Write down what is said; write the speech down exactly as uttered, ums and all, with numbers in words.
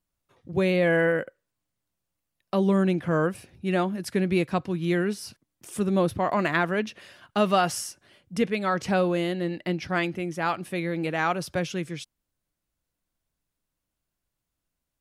where a learning curve, you know, it's going to be a couple years for the most part on average of us dipping our toe in and, and trying things out and figuring it out, especially if you're